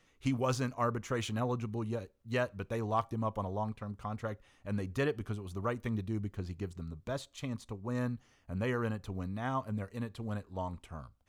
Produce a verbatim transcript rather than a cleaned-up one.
He wasn't arbitration eligible yet, yet, but they locked him up on a long-term contract, and they did it because it was the right thing to do because he gives them the best chance to win, and they are in it to win now, and they're in it to win it long-term.